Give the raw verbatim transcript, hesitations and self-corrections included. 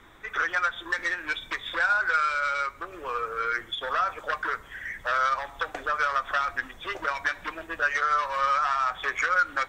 Rien à signaler de spécial. Euh, bon, euh, ils sont là. Je crois que euh, en temps qu'ils avaient à la fin du meeting, on vient de demander d'ailleurs euh, à ces jeunes